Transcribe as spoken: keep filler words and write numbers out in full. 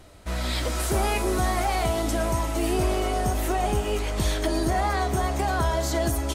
Take my hand, don't be afraid. A love like ours just